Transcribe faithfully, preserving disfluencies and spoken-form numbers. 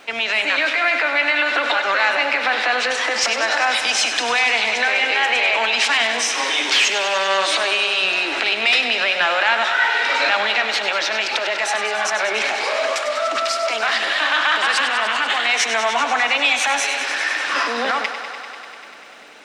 Que mi reina. Sí, yo que me conviene el otro cuando dicen que falta el respeto sí, en la casa. Y si tú eres no este, nadie. OnlyFans, yo soy Playmate, mi reina dorada. La única Miss Universo en la historia que ha salido en esa revista. Entonces si nos vamos a poner, si nos vamos a poner en esas, ¿no?